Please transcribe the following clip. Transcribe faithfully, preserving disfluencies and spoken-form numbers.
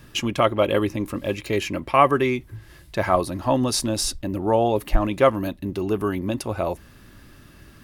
We talk about everything from education and poverty to housing homelessness and the role of county government in delivering mental health.